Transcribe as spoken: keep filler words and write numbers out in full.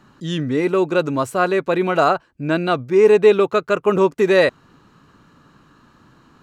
ಈ ಮೇಲೋಗ್ರದ್ ಮಸಾಲೆ ಪರಿಮಳ ನನ್ನ ಬೇರೆದೇ ಲೋಕಕ್ ಕರ್ಕೊಂಡ್ ಹೋಗ್ತಿದೆ.